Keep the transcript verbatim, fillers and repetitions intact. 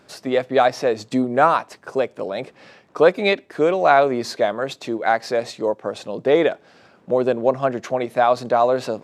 So the F B I says do not click the link. Clicking it could allow these scammers to access your personal data. More than one hundred twenty thousand dollars of